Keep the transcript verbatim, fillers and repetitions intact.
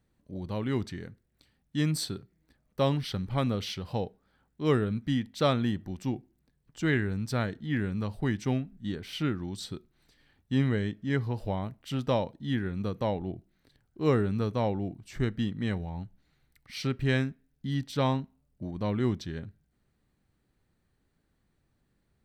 五到六节。因此，当审判的时候，恶人必站立不住，罪人在义人的会中也是如此。因为耶和华知道义人的道路，恶人的道路却必灭亡。诗篇一章五到六节。